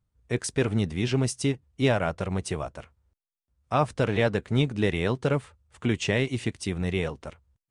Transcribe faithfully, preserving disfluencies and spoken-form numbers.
эксперт в недвижимости и оратор-мотиватор. Автор ряда книг для риэлторов, включая «Эффективный риэлтор».